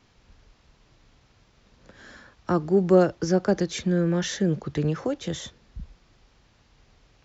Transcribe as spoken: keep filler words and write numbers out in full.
а губа закаточную машинку ты не хочешь